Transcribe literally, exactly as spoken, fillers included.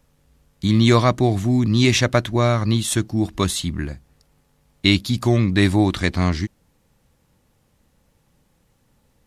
Il n'y aura pour vous ni échappatoire ni secours possible. Et quiconque des vôtres est injuste,